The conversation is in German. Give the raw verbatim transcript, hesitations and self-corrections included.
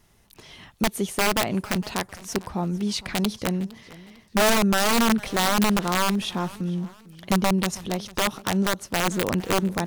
mit sich selber in Kontakt zu kommen. Wie kann ich denn nur meinen kleinen Raum schaffen, in dem das vielleicht doch ansatzweise und irgendwann